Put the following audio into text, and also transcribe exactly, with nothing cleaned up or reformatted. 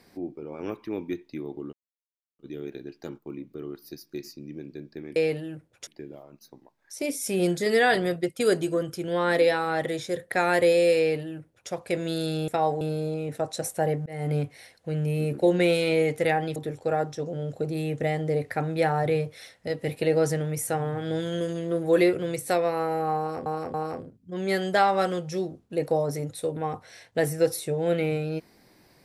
recupero, è un ottimo obiettivo quello di avere del tempo libero per se stessi, indipendentemente E il- da, insomma, Sì, sì, in generale il mio obiettivo è di continuare a ricercare il- ciò che mi fa, mi faccia stare bene. Quindi, mhm, come tre anni fa ho avuto il coraggio comunque di prendere e cambiare, eh, perché le cose non mi stavano, non, non- non volevo, non mi stava, non mi andavano giù le cose, insomma, la situazione.